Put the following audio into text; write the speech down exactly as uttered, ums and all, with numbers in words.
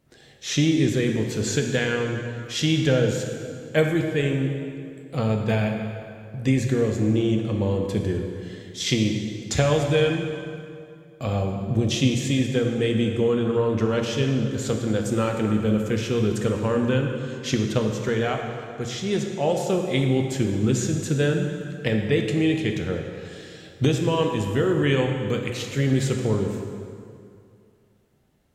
She is able to sit down. She does everything uh, that these girls need a mom to do. She tells them uh, when she sees them maybe going in the wrong direction, something that's not going to be beneficial, that's going to harm them. She would tell them straight out. But she is also able to listen to them, and they communicate to her. This mom is very real, but extremely supportive.